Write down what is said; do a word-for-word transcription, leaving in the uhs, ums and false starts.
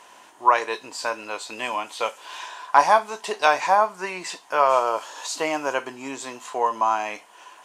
write it and send us a new one. So I have the t I have the uh, stand that I've been using for my